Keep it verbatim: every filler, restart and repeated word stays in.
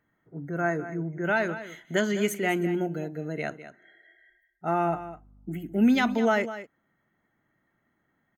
убираю и убираю, даже если они многое говорят. А, у меня была